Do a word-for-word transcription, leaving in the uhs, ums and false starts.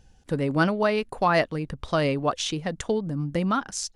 So they went away quietly to play what she had told them they must.